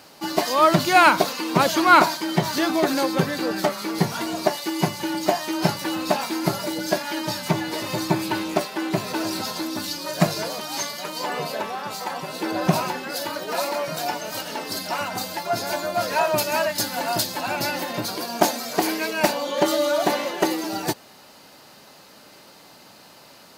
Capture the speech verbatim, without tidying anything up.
ओळू क्या आशुमा जे गोड नौका जे गोड